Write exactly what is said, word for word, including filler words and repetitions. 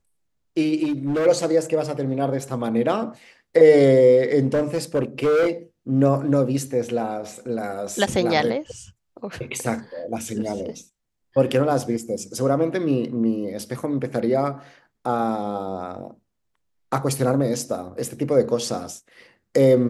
y, y no lo sabías que vas a terminar de esta manera, eh, entonces, ¿por qué no, no vistes las, las, Las las red- señales. Uf, Exacto, las sí, sí. señales? ¿Por qué no las vistes? Seguramente mi, mi espejo me empezaría a, a cuestionarme esta, este tipo de cosas.